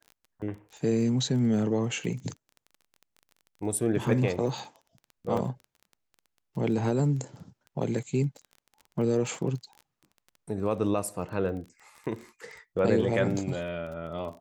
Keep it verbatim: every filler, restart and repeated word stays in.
مم. في موسم أربعة وعشرين. الموسم اللي فات محمد يعني. صلاح اه اه ولا هالاند ولا كين ولا راشفورد؟ الواد الاصفر هالاند. الواد اللي ايوه هالاند كان صح. اه آه.